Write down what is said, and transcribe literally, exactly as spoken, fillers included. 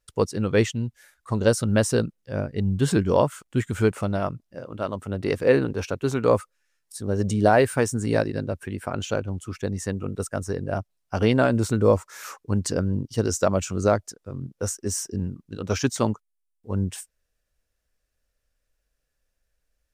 Sports Innovation Kongress und Messe äh, in Düsseldorf, durchgeführt von der, äh, unter anderem von der D F L und der Stadt Düsseldorf, beziehungsweise D-Live heißen sie ja, die dann da für die Veranstaltung zuständig sind und das Ganze in der Arena in Düsseldorf. Und ähm, ich hatte es damals schon gesagt, ähm, das ist in, mit Unterstützung und